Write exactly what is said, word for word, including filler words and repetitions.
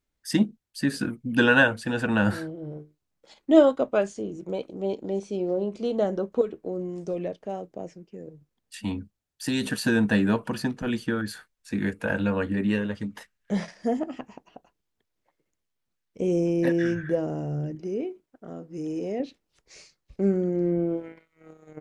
Sí, sí, sí, de la nada, sin hacer nada. Mm, no, capaz sí, me, me, me sigo inclinando por un dólar cada paso que doy. Sí, sí, de hecho el setenta y dos por ciento eligió eso, así que está en la mayoría de la gente. Eh, dale, a ver. Mm,